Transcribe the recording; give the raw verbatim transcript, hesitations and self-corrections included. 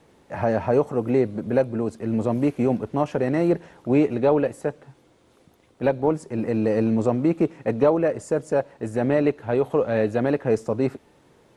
هيخرج ليه بلاك بلوز الموزمبيقي يوم اتناشر يناير، والجوله السادسه بلاك بولز الموزمبيقي الجوله السادسه الزمالك هيخرج الزمالك هيستضيف